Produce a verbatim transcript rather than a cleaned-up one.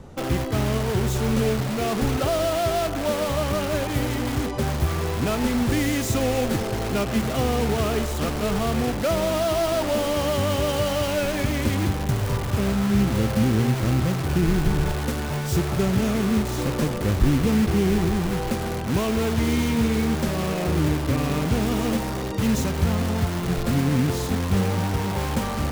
Ikaw sunog na hulagway, nang imbisog na tig-away sa kahamugaway. Pamilag mo ang magdi, sukdanan sa pagkahiyang ko, mga linging kang kana, kinsa ka, kinsa ka.